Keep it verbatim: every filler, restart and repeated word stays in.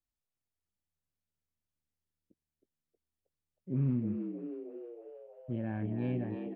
Ừ. Vậy là nghe là